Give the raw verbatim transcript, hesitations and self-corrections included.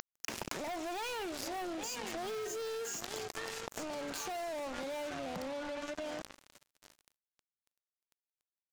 over there is some crazies, and so over there,